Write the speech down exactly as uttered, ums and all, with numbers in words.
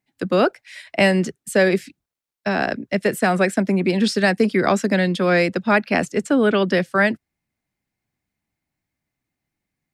the book. And so if uh, if it sounds like something you'd be interested in, I think you're also going to enjoy the podcast. It's a little different.